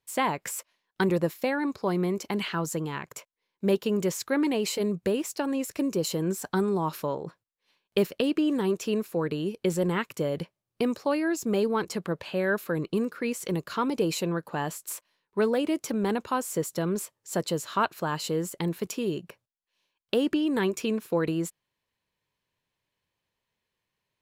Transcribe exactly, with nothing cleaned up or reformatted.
sex under the Fair Employment and Housing Act, making discrimination based on these conditions unlawful. If A B nineteen forty is enacted, employers may want to prepare for an increase in accommodation requests related to menopause systems such as hot flashes and fatigue. A B nineteen forty's